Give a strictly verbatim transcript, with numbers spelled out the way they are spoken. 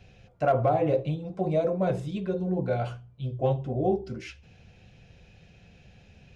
trabalha em empunhar uma viga no lugar, enquanto outros